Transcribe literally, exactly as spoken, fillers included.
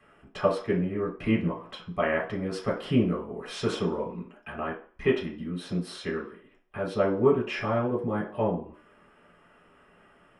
Tuscany or Piedmont, by acting as Facchino or Cicerone, and I pitied you sincerely, as I would a child of my own.